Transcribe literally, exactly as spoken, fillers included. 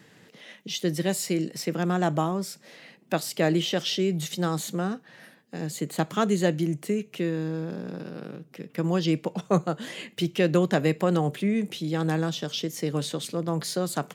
Je te dirais que c'est, c'est vraiment la base parce qu'aller chercher du financement, euh, c'est, ça prend des habiletés que, que, que moi, j'ai pas, puis que d'autres n'avaient pas non plus, puis en allant chercher de ces ressources-là. Donc ça, ça